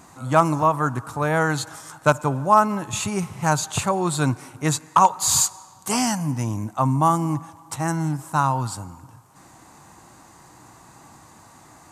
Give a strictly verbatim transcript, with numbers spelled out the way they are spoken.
young lover declares that the one she has chosen is outstanding among ten thousand.